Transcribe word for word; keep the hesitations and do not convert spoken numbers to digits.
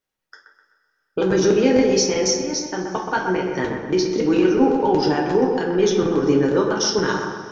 La majoria de llicències tampoc permeten distribuir-lo o usar-lo amb més d'un ordinador personal.